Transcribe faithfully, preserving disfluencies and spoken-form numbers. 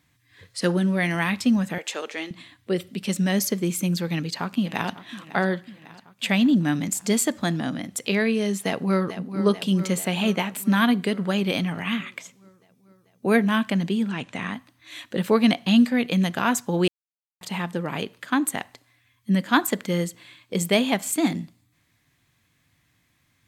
So when we're interacting with our children, with because most of these things we're going to be talking about are training moments, discipline moments, areas that we're looking to say, hey, that's not a good way to interact. We're not going to be like that. But if we're going to anchor it in the gospel, we have to have the right concept. And the concept is, is they have sinned.